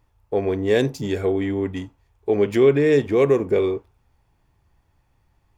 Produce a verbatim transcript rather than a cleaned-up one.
omo nyanti haw yodi omo jooɗe joɗorgal